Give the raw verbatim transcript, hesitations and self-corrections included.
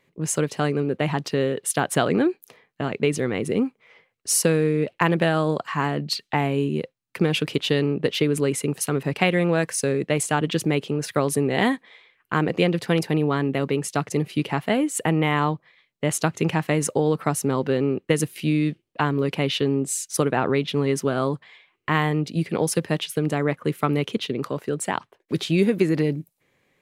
was sort of telling them that they had to start selling them. They're like, these are amazing. So Annabelle had a commercial kitchen that she was leasing for some of her catering work. So they started just making the scrolls in there. Um, at the end of twenty twenty-one, they were being stocked in a few cafes, and now they're stocked in cafes all across Melbourne. There's a few um, locations sort of out regionally as well. And you can also purchase them directly from their kitchen in Caulfield South. Which you have visited.